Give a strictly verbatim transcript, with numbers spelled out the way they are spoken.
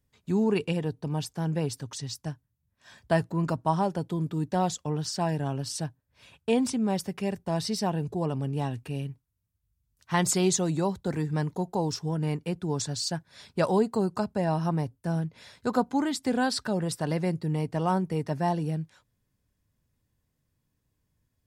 juuri ehdottomastaan veistoksesta, tai kuinka pahalta tuntui taas olla sairaalassa ensimmäistä kertaa sisaren kuoleman jälkeen. Hän seisoi johtoryhmän kokoushuoneen etuosassa ja oikoi kapeaa hamettaan, joka puristi raskaudesta leventyneitä lanteita väljän